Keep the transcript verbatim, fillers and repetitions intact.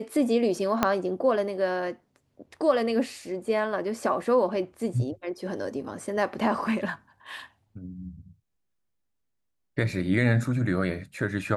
自己旅行，我好像已经过了那个过了那个时间了。就小时候我会自己一个人去很多地方，现在不太会了。嗯，确实，一个人出去旅游也确实需